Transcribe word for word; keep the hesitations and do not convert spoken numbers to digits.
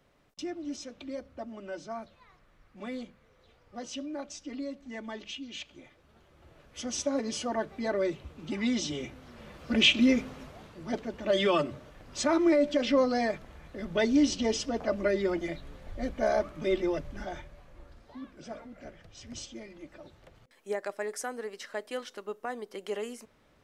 семьдесят лет тому назад мы, восемнадцатилетние мальчишки, в составе сорок первой дивизии пришли в этот район. Самые тяжелые бои здесь, в этом районе, это были вот на за хутор Свистельников. Яков Александрович хотел, чтобы память о героизме